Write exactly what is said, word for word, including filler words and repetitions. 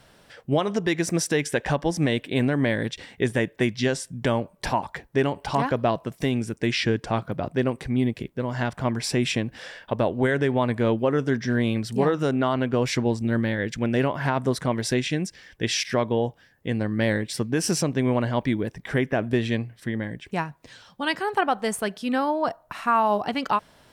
One of the biggest mistakes that couples make in their marriage is that they just don't talk. They don't talk yeah. about the things that they should talk about. They don't communicate. They don't have conversation about where they want to go. What are their dreams? Yeah. What are the non-negotiables in their marriage? When they don't have those conversations, they struggle in their marriage. So this is something we want to help you with, create that vision for your marriage. Yeah. When I kind of thought about this, like, you know how I think